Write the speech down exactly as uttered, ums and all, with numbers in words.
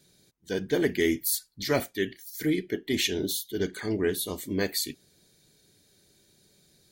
The delegates drafted three petitions to the Congress of Mexico.